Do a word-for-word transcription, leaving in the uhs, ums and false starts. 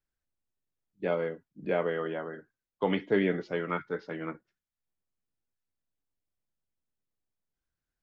Ya veo, ya veo, ya veo. Comiste bien, desayunaste, desayunaste.